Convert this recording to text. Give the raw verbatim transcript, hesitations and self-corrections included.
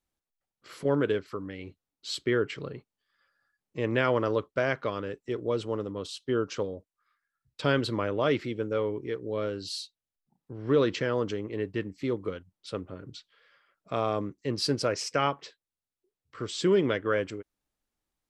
formative for me spiritually. And now when I look back on it, it was one of the most spiritual times in my life, even though it was really challenging and it didn't feel good sometimes. Um, and since I stopped pursuing my graduate